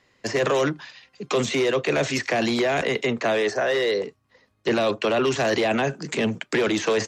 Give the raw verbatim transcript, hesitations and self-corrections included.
ese rol. Considero que la Fiscalía, eh, en cabeza de, de la doctora Luz Adriana, que priorizó este